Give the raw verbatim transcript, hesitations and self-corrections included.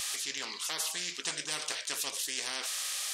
إثيريوم الخاص فيك وتقدر تحتفظ فيها